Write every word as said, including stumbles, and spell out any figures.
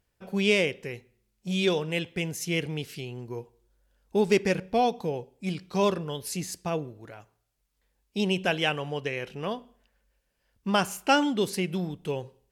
quiete io nel pensier mi fingo, ove per poco il cor non si spaura. In italiano moderno: ma stando seduto